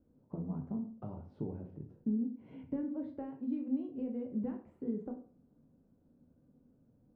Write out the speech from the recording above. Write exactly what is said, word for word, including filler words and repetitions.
halvmaraton. Ja, så häftigt. Mm. Den första juni är det dags i Stockholm.